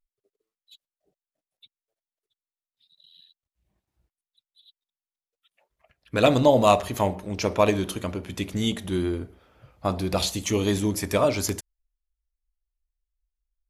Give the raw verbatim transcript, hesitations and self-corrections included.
Mais là, maintenant, on m'a appris, enfin, on, tu as parlé de trucs un peu plus techniques, de, enfin, de, d'architecture réseau, et cetera. Je sais